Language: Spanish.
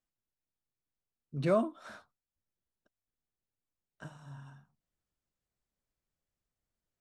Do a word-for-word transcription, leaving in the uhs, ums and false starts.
¿Yo? Ah,